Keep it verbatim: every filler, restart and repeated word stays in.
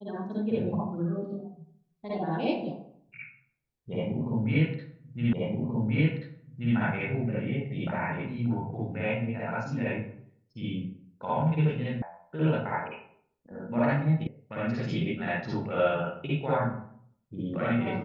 Trong thân thể của mọi người luôn. Hay là bà biết nhỉ? Mẹ cũng không biết, nhưng mẹ cũng không biết. Nhưng mà cái hôm đấy ấy, thì bà ấy đi ngồi cùng với anh với cả bác sĩ đấy. Thì có một cái bệnh nhân, tức là phải ờ, bọn anh ấy thì bọn anh sẽ chỉ định là chụp ờ, X quang thì bọn anh phải